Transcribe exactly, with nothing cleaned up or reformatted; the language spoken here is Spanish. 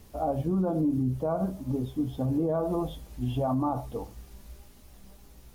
Ayuda militar de sus aliados Yamato.